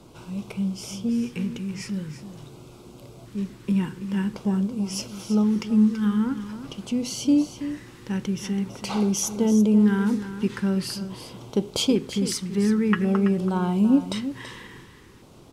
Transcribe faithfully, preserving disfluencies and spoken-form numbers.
I can see it is, it, yeah, that one is floating up. Did you see? That is actually standing up because the tip is very, very light.